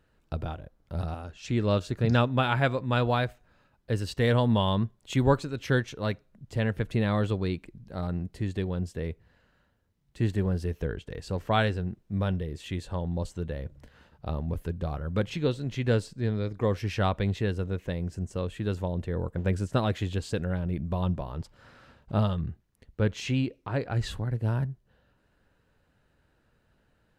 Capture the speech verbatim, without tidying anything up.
about it. Uh, she loves to clean. Now, my, I have my wife is a stay-at-home mom. She works at the church like ten or fifteen hours a week on Tuesday, Wednesday, Tuesday, Wednesday, Thursday. So Fridays and Mondays, she's home most of the day um, with the daughter. But she goes and she does you know the grocery shopping. She does other things, and so she does volunteer work and things. It's not like she's just sitting around eating bonbons. Um, but she, I, I swear to God,